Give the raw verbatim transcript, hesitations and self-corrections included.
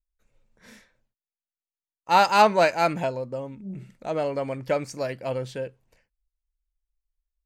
I I'm like I'm hella dumb. I'm hella dumb when it comes to like other shit.